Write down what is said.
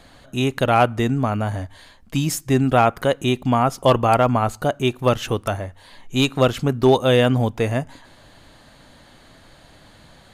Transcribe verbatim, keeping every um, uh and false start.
एक रात दिन माना है। तीस दिन रात का एक मास और बारह मास का एक वर्ष होता है। एक वर्ष में दो अयन होते हैं।